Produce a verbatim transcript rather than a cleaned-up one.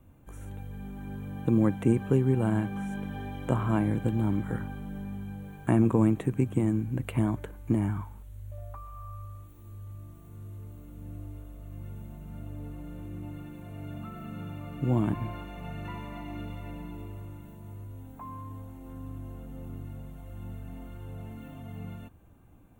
The more deeply relaxed, the higher the number. I am going to begin the count now. One.